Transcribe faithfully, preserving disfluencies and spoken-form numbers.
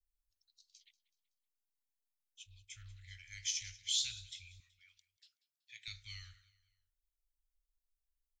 So we'll turn over here to Acts chapter seventeen, where we'll pick up our